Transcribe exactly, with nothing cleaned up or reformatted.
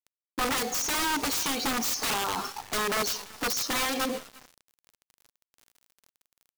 who had seen the shooting star and was persuaded